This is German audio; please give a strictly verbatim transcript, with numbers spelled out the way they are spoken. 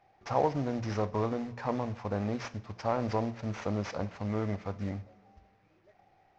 Tausenden dieser Brillen kann man vor der nächsten totalen Sonnenfinsternis ein Vermögen verdienen.